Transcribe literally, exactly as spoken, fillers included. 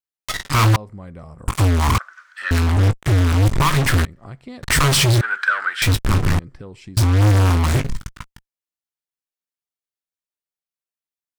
I love my daughter. And I can't trust she's going to tell me she's pooping until she's